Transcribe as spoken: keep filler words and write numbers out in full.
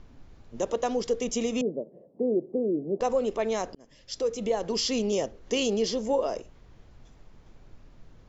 Да потому что ты телевизор. Ты, ты, никого не понятно, что тебя души нет. Ты не живой.